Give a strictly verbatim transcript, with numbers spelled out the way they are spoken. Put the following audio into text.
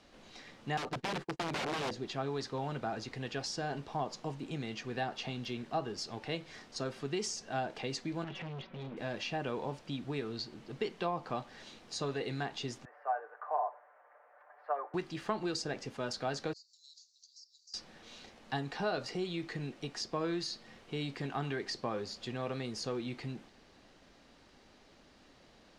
Now, the beautiful thing about layers, which I always go on about, is you can adjust certain parts of the image without changing others, okay? So for this uh, case, we want to change the uh, shadow of the wheels a bit darker so that it matches the side of the car. So with the front wheel selected first, guys, go and curves. Here you can expose, here you can underexpose. Do you know what I mean? So you can